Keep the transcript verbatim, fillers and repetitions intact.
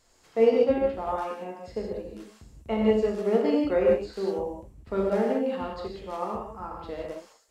favorite drawing activity and is a really great tool for learning how to draw objects